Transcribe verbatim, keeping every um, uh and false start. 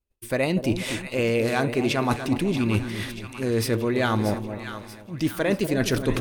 differenti e anche diciamo attitudini, eh, se vogliamo, differenti fino a un certo punto.